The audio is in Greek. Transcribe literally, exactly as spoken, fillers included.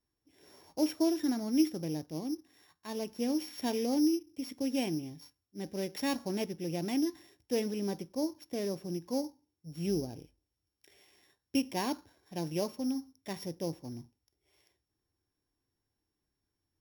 ως χώρος αναμονής των πελατών, αλλά και ως σαλόνι της οικογένειας, με προεξάρχον έπιπλο για μένα το εμβληματικό στερεοφωνικό Dual. Pick-up, ραδιόφωνο, κασετόφωνο.